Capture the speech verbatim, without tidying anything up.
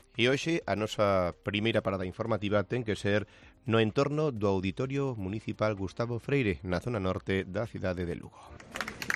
E hoxe a nosa primeira parada informativa ten que ser no entorno do Auditorio Municipal Gustavo Freire, na zona norte da cidade de Lugo.